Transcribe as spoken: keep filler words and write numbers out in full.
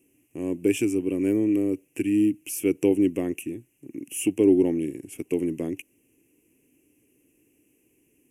а, беше забранено на три световни банки, супер огромни световни банки.